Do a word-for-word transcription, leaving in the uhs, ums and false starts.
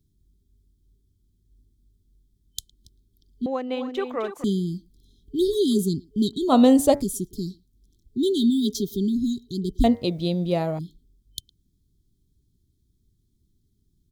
Ni yazin ni ima mensa kisika. Mini mire chifinu hi indepen ebien biara.